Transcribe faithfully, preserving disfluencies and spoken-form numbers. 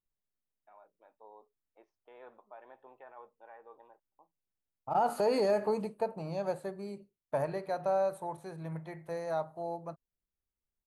समझ में तो इसके बारे में तुम क्या राय राय दोगे मेरे को? हाँ सही है, कोई दिक्कत नहीं है वैसे भी। पहले क्या था, सोर्सेज लिमिटेड थे आपको,